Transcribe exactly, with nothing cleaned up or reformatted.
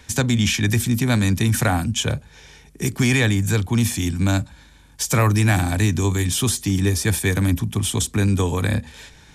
stabilisce definitivamente in Francia e qui realizza alcuni film straordinari dove il suo stile si afferma in tutto il suo splendore.